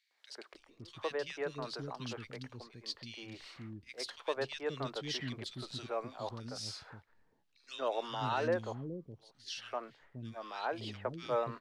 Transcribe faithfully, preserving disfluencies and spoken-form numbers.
Das Introvertierten und das andere Spektrum sind die Extrovertierten und dazwischen gibt es sozusagen auch das Normale, doch das ist schon normal. Ich habe ähm,